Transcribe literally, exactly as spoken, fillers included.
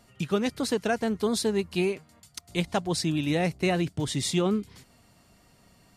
Y con esto se trata entonces de que esta posibilidad esté a disposición